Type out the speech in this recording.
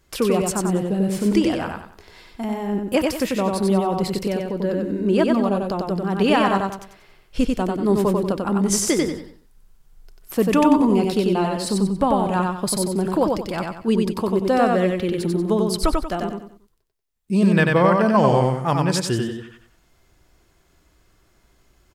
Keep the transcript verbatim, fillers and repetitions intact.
tror jag att samhället behöver fundera. Ett förslag som jag har diskuterat både med några av de här, det är att hitta någon form av amnesti för de unga killar som bara har sålt narkotika och inte kommit över till liksom våldsbrotten. Innebörden av amnesti